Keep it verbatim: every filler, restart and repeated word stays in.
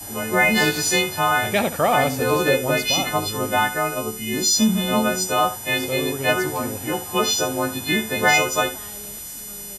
I got across, I just did one spot. That was really neat. So we're going to get some fuel here.